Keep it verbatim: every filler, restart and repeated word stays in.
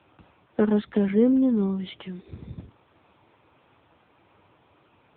расскажи мне новости